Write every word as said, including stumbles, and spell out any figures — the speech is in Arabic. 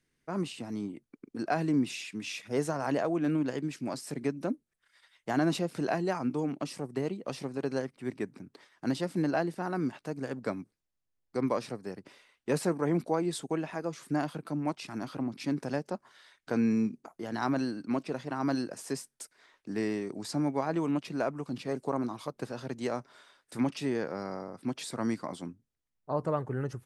بقى مش يعني الاهلي مش مش هيزعل عليه قوي لانه لعيب مش مؤثر جدا. يعني انا شايف في الاهلي عندهم اشرف داري، اشرف داري ده لعيب كبير جدا. انا شايف ان الاهلي فعلا محتاج لعيب جنبه، جنب اشرف داري. ياسر ابراهيم كويس وكل حاجه، وشفناه اخر كام ماتش، يعني اخر ماتشين ثلاثه كان يعني عمل الماتش الاخير عمل اسيست لوسام ابو علي، والماتش اللي قبله كان شايل كرة من على الخط في اخر دقيقه في ماتش آه في ماتش سيراميكا اظن. اه طبعا كلنا